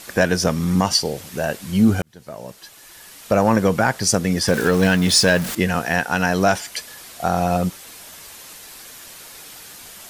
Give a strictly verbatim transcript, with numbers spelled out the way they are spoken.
that is a muscle that you have developed. But I want to go back to something you said early on. You said, you know, and, and I left, uh,